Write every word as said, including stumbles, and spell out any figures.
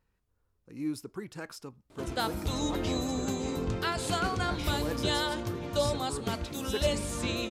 They use the pretext of Tomas Matulesi.